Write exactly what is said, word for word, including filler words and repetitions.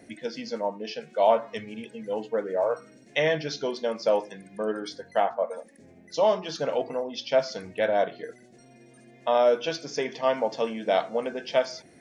because he's an omniscient god, immediately knows where they are, and just goes down south and murders the crap out of them. So I'm just going to open all these chests and get out of here. Uh, just to save time, I'll tell you that one of the chests